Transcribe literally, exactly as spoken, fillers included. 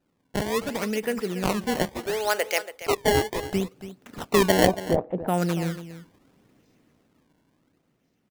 And also the Americans will nonsense as they don't want the temper to stabilize the economy.